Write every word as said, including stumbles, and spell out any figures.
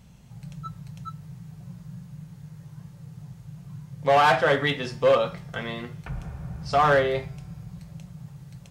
Well, after I read this book, I mean, sorry.